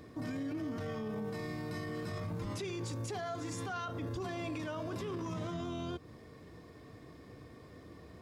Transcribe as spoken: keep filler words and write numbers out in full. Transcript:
Teacher tells you stop, you playing, get on with your work.